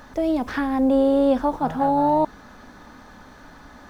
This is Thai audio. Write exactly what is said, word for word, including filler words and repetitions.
ตัวเองอย่าพานดีเขาขอโทษ